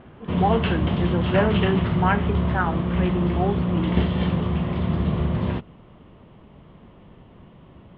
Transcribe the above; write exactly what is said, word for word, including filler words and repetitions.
Malton is a well-built market town trading mostly